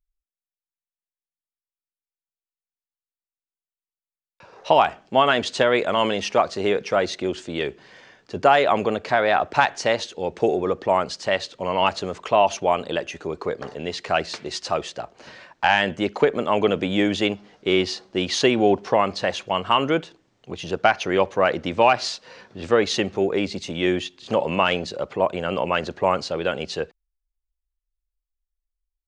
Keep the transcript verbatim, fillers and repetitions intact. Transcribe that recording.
Hi, my name's Terry and I'm an instructor here at Trade Skills for You. Today I'm going to carry out a P A T test or a portable appliance test on an item of class one electrical equipment, in this case this toaster. And the equipment I'm going to be using is the Seaward Prime Test one hundred, which is a battery operated device. It's very simple, easy to use. It's not a mains, you know, not a mains appliance, so we don't need to